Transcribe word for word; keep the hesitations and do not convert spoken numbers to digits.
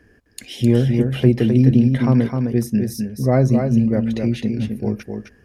Here he played the leading comic business, rising in reputation and fortune.